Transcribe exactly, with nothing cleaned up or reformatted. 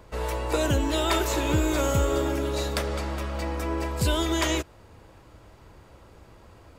But I know to